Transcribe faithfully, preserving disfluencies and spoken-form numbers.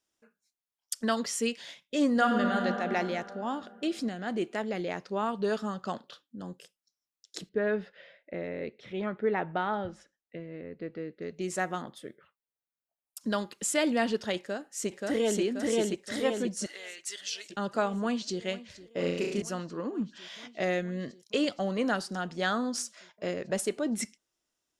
Donc, c'est énormément de tables aléatoires et finalement des tables aléatoires de rencontres, donc qui peuvent euh, créer un peu la base euh, de, de- de- des aventures. Donc, c'est à l'image de Troïka, c'est très libre, c'est très peu di- euh, dirigé, encore moins, je dirais, euh, que Kids on Broom. Euh, et on est dans une ambiance, euh, ben, c'est pas dicté